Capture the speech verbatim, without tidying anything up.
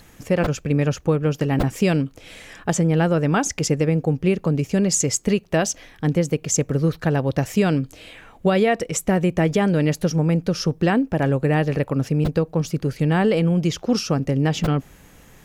a los primeros pueblos de la nación. Ha señalado además que se deben cumplir condiciones estrictas antes de que se produzca la votación. Wyatt está detallando en estos momentos su plan para lograr el reconocimiento constitucional en un discurso ante el National